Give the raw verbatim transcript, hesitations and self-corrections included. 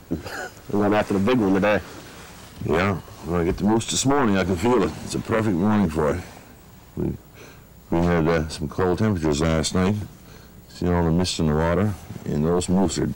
We're going after the big one today. Yeah, when I get the moose this morning, I can feel it. It's a perfect morning for it. We, we had uh, some cold temperatures last night. See all the mist in the water, and those moose are